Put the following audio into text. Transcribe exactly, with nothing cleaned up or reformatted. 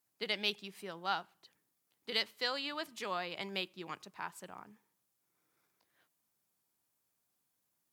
Did it make you feel loved? Did it fill you with joy and make you want to pass it on?